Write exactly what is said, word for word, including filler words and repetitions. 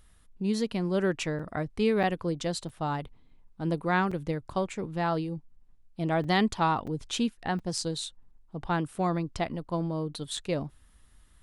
Music and literature are theoretically justified on the ground of their cultural value and are then taught with chief emphasis upon forming technical modes of skill.